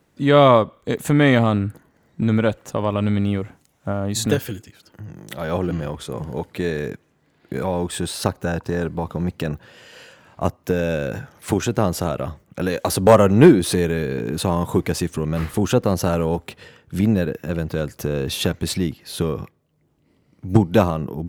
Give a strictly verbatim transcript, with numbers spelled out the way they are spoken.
Ja, för mig är han nummer ett av alla nummer nior uh, just nu. Definitivt. Mm, ja, jag håller med också. Och eh, jag har också sagt det här till er bakom micken. Att eh, fortsätter han så här, eller alltså bara nu så, är det, så har han sjuka siffror, men fortsätter han så här och vinner eventuellt eh, Champions League, så borde han och